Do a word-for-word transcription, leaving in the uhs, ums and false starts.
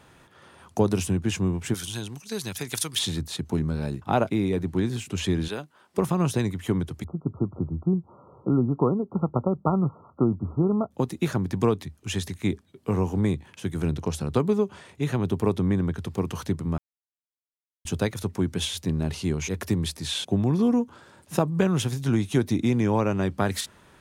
κόντρα στον επίσημο υποψήφιο της Νέας Δημοκρατίας. Ναι, αυτή και αυτό είναι συζήτηση πολύ μεγάλη. Άρα η αντιπολίτευση του ΣΥΡΙΖΑ προφανώς θα είναι και πιο μετοπική και πιο επιθετική. Λογικό είναι και θα πατάει πάνω στο επιχείρημα ότι είχαμε την πρώτη ουσιαστική ρογμή στο κυβερνητικό στρατόπεδο, είχαμε το πρώτο μήνυμα και το πρώτο χτύπημα. Τσοτάκη, αυτό που είπες στην αρχή ως εκτίμηση της Κουμουνδούρου, θα μπαίνουν σε αυτή τη λογική ότι είναι η ώρα να υπάρξει